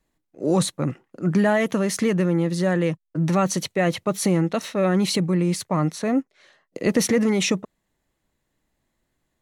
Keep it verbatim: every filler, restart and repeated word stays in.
оспы. Для этого исследования взяли двадцать пять пациентов, они все были испанцы. Это исследование еще